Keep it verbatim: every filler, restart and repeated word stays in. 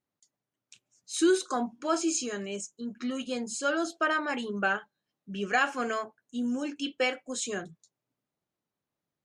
Sus composiciones incluyen solos para marimba, vibráfono y multi-percusión.